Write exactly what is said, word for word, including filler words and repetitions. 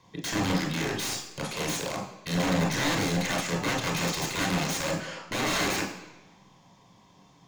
with two hundred years of case law. In Owen Trans and Castro Roberto, Justice Kennedy said,